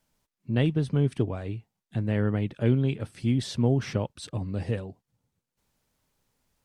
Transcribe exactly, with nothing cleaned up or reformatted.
Neighbours moved away, and there remained only a few small shops on the hill.